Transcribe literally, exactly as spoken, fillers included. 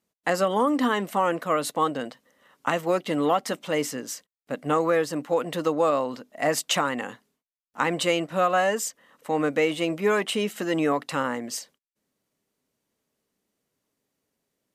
As a long-time foreign correspondent, I've worked in lots of places, but nowhere as important to the world as China. I'm Jane Perlez, former Beijing bureau chief for the New York Times.